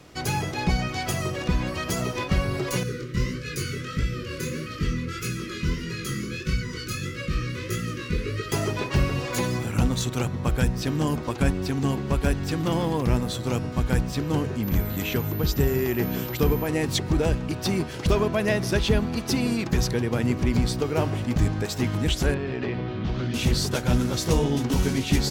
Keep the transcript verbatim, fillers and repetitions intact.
Рано с утра, пока темно, пока темно, пока темно. Рано с утра, пока темно, и мир еще в постели. Чтобы понять, куда идти, чтобы понять, зачем идти, без колебаний прими сто грамм, и ты достигнешь цели. Ну-ка, мечи стаканы на стол, ну-ка, мечи